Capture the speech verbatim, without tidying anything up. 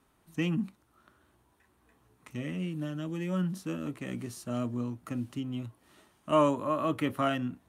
thing. Okay, no, nobody wants. Uh, okay, I guess I will continue. Oh, okay, fine.